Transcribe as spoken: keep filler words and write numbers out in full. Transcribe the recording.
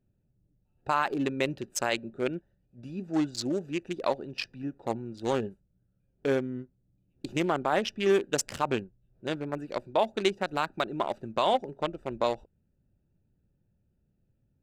paar Elemente zeigen können, die wohl so wirklich auch ins Spiel kommen sollen. Ähm, ich nehme mal ein Beispiel, das Krabbeln. Ne, wenn man sich auf den Bauch gelegt hat, lag man immer auf dem Bauch und konnte von Bauch